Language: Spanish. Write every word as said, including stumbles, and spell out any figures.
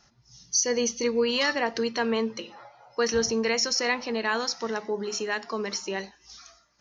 Se distribuía gratuitamente, pues los ingresos eran generados por la publicidad comercial.